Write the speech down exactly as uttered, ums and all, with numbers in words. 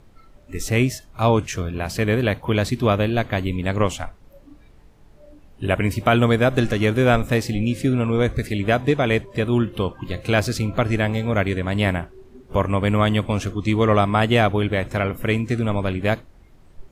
de seis a ocho en la sede de la escuela situada en la calle Milagrosa. La principal novedad del taller de danza es el inicio de una nueva especialidad de ballet de adultos, cuyas clases se impartirán en horario de mañana. Por noveno año consecutivo, Lola Maya vuelve a estar al frente de una modalidad